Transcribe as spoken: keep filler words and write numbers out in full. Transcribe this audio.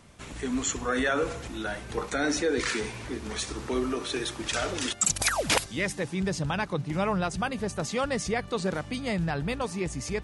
Hemos subrayado la importancia de que nuestro pueblo sea escuchado. Y este fin de semana continuaron las manifestaciones y actos de rapiña en al menos diecisiete